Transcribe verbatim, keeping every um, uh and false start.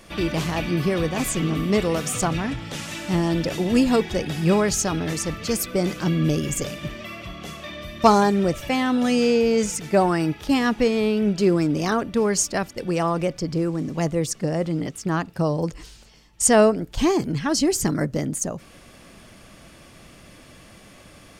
Happy to have you here with us in the middle of summer, and we hope that your summers have just been amazing. Fun with families, going camping, doing the outdoor stuff that we all get to do when the weather's good and it's not cold. So, Ken, how's your summer been so far?